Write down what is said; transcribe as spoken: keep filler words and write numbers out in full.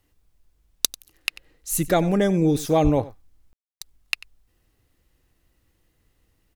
Sika mune nguswano